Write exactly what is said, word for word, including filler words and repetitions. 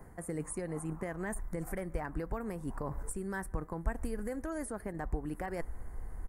las elecciones internas del Frente Amplio por México. Sin más por compartir dentro de su agenda pública,